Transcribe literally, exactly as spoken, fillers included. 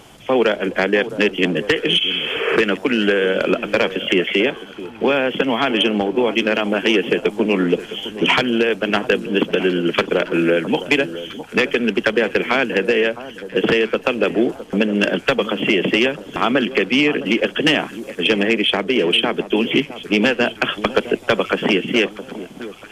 فور الإعلان هذه النتائج بين كل الأطراف السياسية، وسنعالج الموضوع لنرى ما هي ستكون الحل بالنسبة للفترة المقبلة. لكن بطبيعة الحال هذايا سيتطلب من الطبقة السياسية عمل كبير لإقناع الجماهير الشعبية والشعب التونسي لماذا أخفقت الطبقة السياسية